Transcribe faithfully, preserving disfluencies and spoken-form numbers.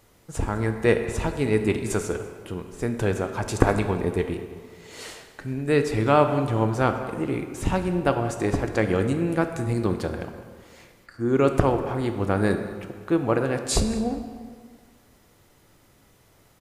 사 학년 때 사귄 애들이 있었어요. 좀 센터에서 같이 다니고 온 애들이. 근데 제가 본 경험상 애들이 사귄다고 했을 때 살짝 연인 같은 행동 있잖아요. 그렇다고 하기보다는 조금 뭐라 해야 되나 친구?